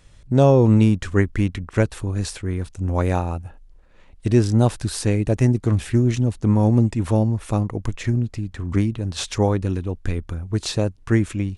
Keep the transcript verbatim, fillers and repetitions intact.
No need to repeat the dreadful history of the Noyades. It is enough to say that in the confusion of the moment Yvonne found opportunity to read and destroy the little paper, which said briefly,